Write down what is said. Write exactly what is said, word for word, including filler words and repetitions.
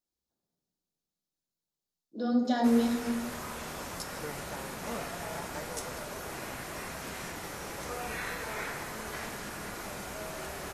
ดวงจันทร์ไหมคะดวงจันทร์